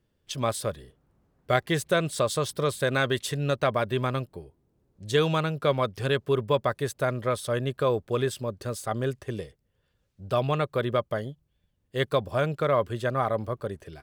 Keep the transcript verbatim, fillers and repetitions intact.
ଞ୍ଚ ମାସରେ, ପାକିସ୍ତାନ ସଶସ୍ତ୍ର ସେନା ବିଚ୍ଛିନ୍ନତାବାଦୀମାନଙ୍କୁ, ଯେଉଁମାନଙ୍କ ମଧ୍ୟରେ ପୂର୍ବ ପାକିସ୍ତାନର ସୈନିକ ଓ ପୋଲିସ ମଧ୍ୟ ସାମିଲ ଥିଲେ, ଦମନ କରିବା ପାଇଁ ଏକ ଭୟଙ୍କର ଅଭିଯାନ ଆରମ୍ଭ କରିଥିଲା ।